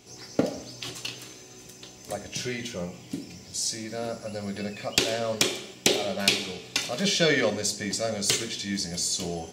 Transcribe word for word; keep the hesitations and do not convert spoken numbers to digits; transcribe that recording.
like a tree trunk. You can see that, and then we're going to cut down at an angle. I'll just show you on this piece. I'm going to switch to using a saw.